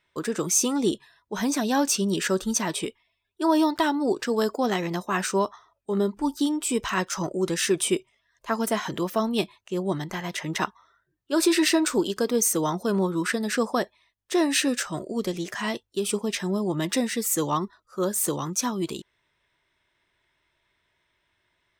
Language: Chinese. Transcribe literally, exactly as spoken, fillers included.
有这种心理，我很想邀请你收听下去，因为用大木这位过来人的话说，我们不应惧怕宠物的逝去，它会在很多方面给我们带来成长，尤其是身处一个对死亡讳莫如深的社会，正视宠物的离开，也许会成为我们正视死亡和死亡教育的一